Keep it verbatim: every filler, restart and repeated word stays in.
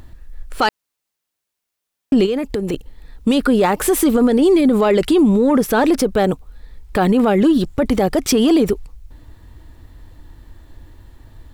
లేనట్టుంది. మీకు యాక్సెస్ ఇవ్వమని నేను వాళ్లకి మూడుసార్లు చెప్పాను, కాని వాళ్ళు ఇప్పటిదాకా చెయ్యలేదు.